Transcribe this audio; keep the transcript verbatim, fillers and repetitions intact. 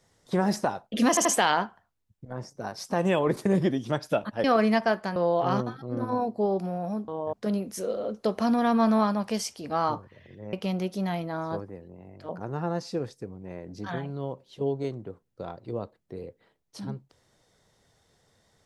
来ました。行きました来ました。下には降りてないけど行きました。はい。雨は降りなかったの。あうんうん。の、こう、もう本当にずーっとパノラマのあの景色がそうだよね。経験できないなそうだよね。と。あの話をしてもね、自はい。分の表現力が弱くて、ちうんゃんと